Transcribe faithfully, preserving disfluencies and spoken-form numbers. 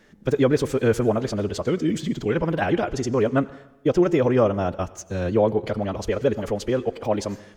Jag blev så för, förvånad liksom när du sa att det är just tutorial, men det är ju där precis i början. Men jag tror att det har att göra med att jag och kanske många andra har spelat väldigt många frontspel och har liksom